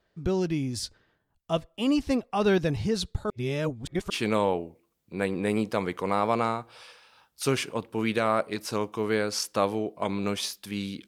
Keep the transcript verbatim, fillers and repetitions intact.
abilities of anything other than his většinou není tam vykonávaná, což odpovídá i celkově stavu a množství